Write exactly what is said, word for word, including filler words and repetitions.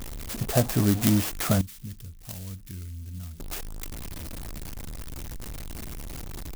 It had to reduce transmitter power during the night.